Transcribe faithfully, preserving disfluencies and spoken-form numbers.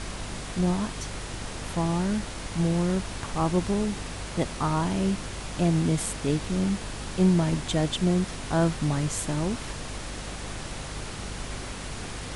not far more probable that I am mistaken in my judgment of myself?